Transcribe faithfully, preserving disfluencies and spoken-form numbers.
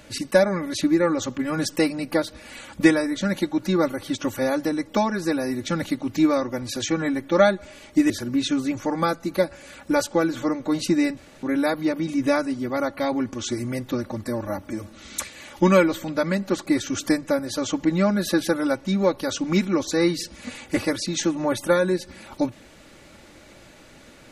Visitaron y recibieron las opiniones técnicas de la Dirección Ejecutiva del Registro Federal de Electores, de la Dirección Ejecutiva de Organización Electoral y de Servicios de Informática, las cuales fueron coincidentes sobre la viabilidad de llevar a cabo el procedimiento de conteo rápido. Uno de los fundamentos que sustentan esas opiniones es el relativo a que asumir los seis ejercicios muestrales